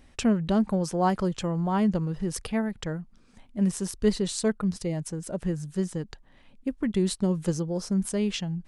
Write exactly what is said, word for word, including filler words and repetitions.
The return of Duncan was likely to remind them of his character and the suspicious circumstances of his visit. It produced no visible sensation.